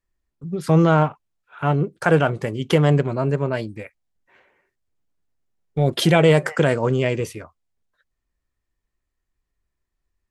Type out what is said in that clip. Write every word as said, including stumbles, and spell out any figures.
そんな、あの彼らみたいにイケメンでも何でもないんで、もう切られ役くらいがお似合いですよ。